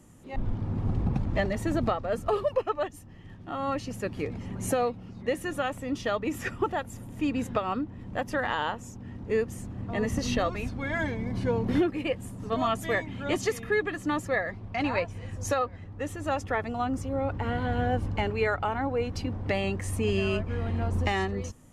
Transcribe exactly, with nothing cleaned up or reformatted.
Yeah. And this is a Bubba's. Oh, Bubba's. Oh, she's so cute. So this is us in Shelby. So that's Phoebe's bum. That's her ass. Oops. And this is Shelby. No swearing, Shelby. Okay, it's well, not swear. It's just crude, but it's not swear. Anyway, so this is us driving along Zero Ave, and we are on our way to Banksy. Yeah, everyone knows the and street.